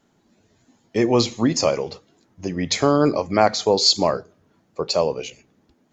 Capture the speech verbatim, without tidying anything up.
It was retitled "The Return of Maxwell Smart" for television.